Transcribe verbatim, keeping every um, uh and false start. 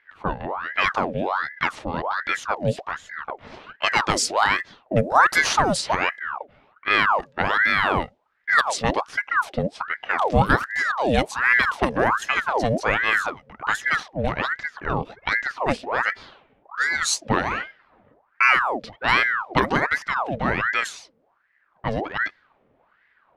Alter, davor, das hab ich was. Aber das war eine gute Chance. Ja, ja. Jetzt wird es auf den Zweck, wo ich die jetzt nicht verwechselt sind, seine Sachen. Das ist nur eigentlich auch, eigentlich nicht wahr. Fußball. Out. Da bin ich da wieder in das. Also,